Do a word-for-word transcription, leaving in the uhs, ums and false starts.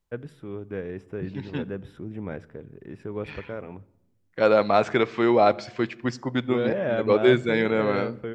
É absurdo, é. Esse daí do jogador é absurdo demais, cara. Esse eu gosto pra caramba. Cara, a máscara foi o ápice. Foi tipo o Scooby-Doo, É, a igual desenho, máscara né, é, mano? foi